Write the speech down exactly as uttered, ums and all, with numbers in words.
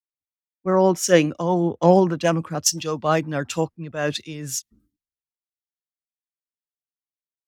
We're all saying, "Oh, all the Democrats and Joe Biden are talking about is"